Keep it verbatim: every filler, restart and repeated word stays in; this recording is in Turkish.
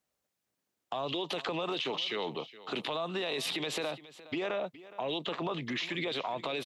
Anadolu takımları da çok şey oldu. Hırpalandı ya eski mesela. Bir ara Anadolu takımları güçlüydü gerçekten. Antalya